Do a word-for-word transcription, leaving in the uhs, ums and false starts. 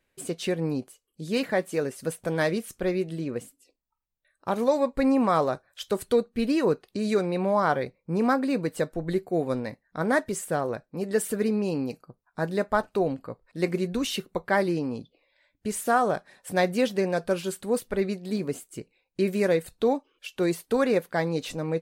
очернить. Ей хотелось восстановить справедливость. Орлова понимала, что в тот период ее мемуары не могли быть опубликованы. Она писала не для современников, а для потомков, для грядущих поколений. Писала с надеждой на торжество справедливости и верой в то, что история в конечном